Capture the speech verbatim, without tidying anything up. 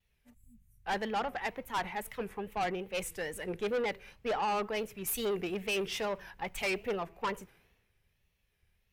Uh, the lot of appetite has come from foreign investors, and given that we are going to be seeing the eventual uh, tapering of quantity